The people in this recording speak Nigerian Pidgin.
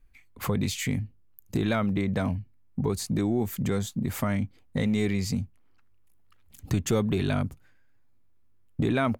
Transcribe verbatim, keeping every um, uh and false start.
for the stream. The lamb dey down, but the wolf just dey find any reason to chop the lamb. The lamb